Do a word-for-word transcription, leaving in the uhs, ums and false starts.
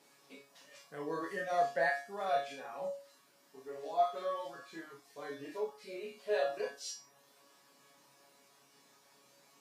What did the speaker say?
And we're in our back garage now. We're going to walk on over to my little teeny cabinets.